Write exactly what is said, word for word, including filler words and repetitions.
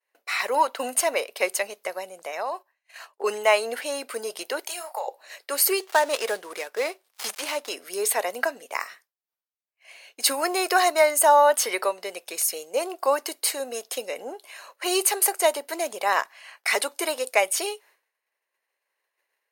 바로 동참을 결정했다고 하는데요. 온라인 회의 분위기도 띄우고 또 스윗밤의 이런 노력을 기대하기 위해서라는 겁니다. 좋은 일도 하면서 즐거움도 느낄 수 있는 고투 미팅은 회의 참석자들뿐 아니라 가족들에게까지